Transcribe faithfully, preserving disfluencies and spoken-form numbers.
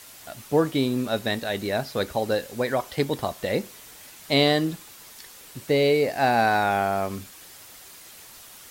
board game event idea, so I called it White Rock Tabletop Day. And they um,